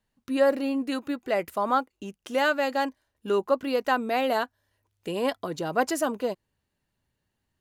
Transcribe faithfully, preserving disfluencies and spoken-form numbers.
Pier रीण दिवपी प्लॅटफॉर्मांक इतल्या वेगान लोकप्रियता मेळ्ळ्या तें अजापाचें सामकें.